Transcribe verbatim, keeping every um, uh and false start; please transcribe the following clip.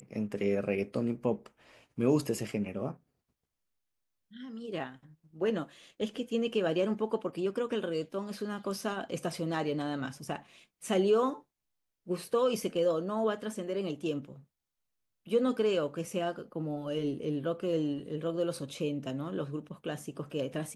entre reggaetón y pop. Me gusta ese género, ¿ah? Ah, mira. Bueno, es que tiene que variar un poco porque yo creo que el reggaetón es una cosa estacionaria nada más. O sea, salió, gustó y se quedó. No va a trascender en el tiempo. Yo no creo que sea como el, el rock, el, el rock de los ochenta, ¿no? Los grupos clásicos que